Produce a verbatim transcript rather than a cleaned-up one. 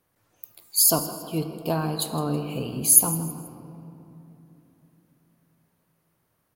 十月芥菜起心